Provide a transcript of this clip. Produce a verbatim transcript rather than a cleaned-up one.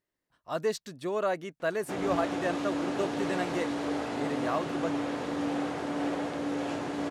ಅದೆಷ್ಟ್ ಜೋರಾಗಿ ತಲೆ ಸಿಡ್ಯೋ ಹಾಗಿದೆ ಅಂತ ಉರ್ದೋಗ್ತಿದೆ ನಂಗೆ. ಬೇರೆ ಯಾವ್ದ್ರ್ ಬಗ್ಗೆ